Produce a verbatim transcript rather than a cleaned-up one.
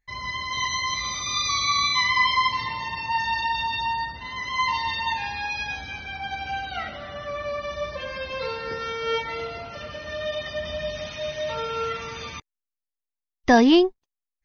抖音。